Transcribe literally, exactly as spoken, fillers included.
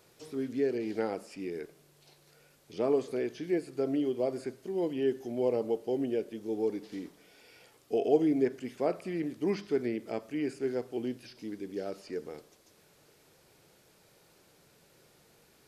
Vjere i nacije. Žalosna je činjenica da mi u dvadeset prvom vijeku moramo pominjati i govoriti o ovim neprihvatljivim društvenim, a prije svega političkim devijacijama.